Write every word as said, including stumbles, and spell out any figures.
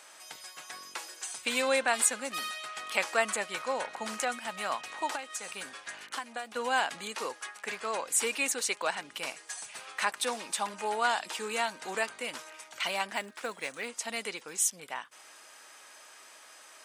브이오에이 방송은 객관적이고 공정하며 포괄적인 한반도와 미국 그리고 세계 소식과 함께 각종 정보와 교양, 오락 등 다양한 프로그램을 전해드리고 있습니다.